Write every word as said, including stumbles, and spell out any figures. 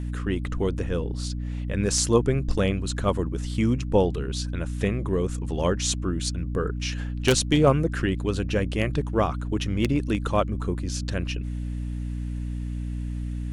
creek toward the hills, and this sloping plain was covered with huge boulders and a thin growth of large spruce and birch. Just beyond the creek was a gigantic rock, which immediately caught Mukoki's attention.